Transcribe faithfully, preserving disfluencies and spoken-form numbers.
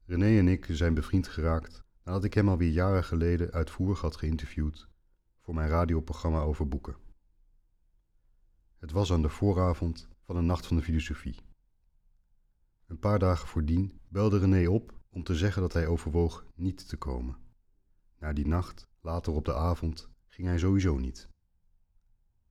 René en ik zijn bevriend geraakt nadat ik hem alweer jaren geleden uitvoerig had geïnterviewd voor mijn radioprogramma over boeken. Het was aan de vooravond van een nacht van de filosofie. Een paar dagen voordien belde René op om te zeggen dat hij overwoog niet te komen. Na die nacht, later op de avond, ging hij sowieso niet.